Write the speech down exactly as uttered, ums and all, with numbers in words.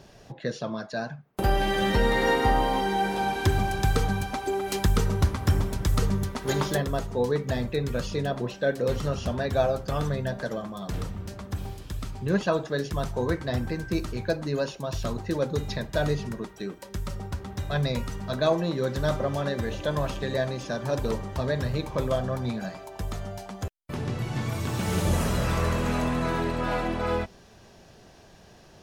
मुख्य समाचार। ક્વીન્સલેન્ડમાં Covid nineteen રસીના બુસ્ટર ડોઝનો સમયગાળો ત્રણ મહિના કરવામાં આવ્યો. ન્યૂ સાઉથ વેલ્સમાં કોવિડ નાઇન્ટીનથી એક જ દિવસમાં સૌથી વધુ છેતાલીસ મૃત્યુ. અને અગાઉની યોજના પ્રમાણે વેસ્ટર્ન ઓસ્ટ્રેલિયાની સરહદો હવે નહીં ખોલવાનો નિર્ણય.